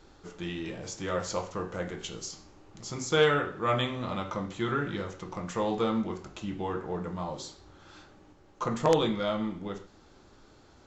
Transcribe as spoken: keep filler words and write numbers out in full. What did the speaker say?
the S D R software packages. Since they're running on a computer, you have to control them with the keyboard or the mouse. Controlling them with